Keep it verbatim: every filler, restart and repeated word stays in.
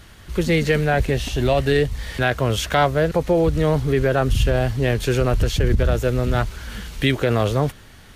Później idziemy na jakieś lody, na jakąś kawę. Po południu wybieram się, nie wiem czy żona też się wybiera ze mną na piłkę nożną.